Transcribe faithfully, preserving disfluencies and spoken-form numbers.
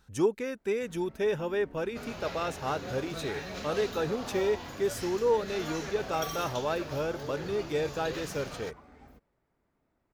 જો કે, તે જૂથે હવે ફરીથી તપાસ હાથ ધરી છે અને કહ્યું છે કે સોલો અને યોગ્યકાર્તા હવાઈઘર બંને ગેરકાયદેસર છે.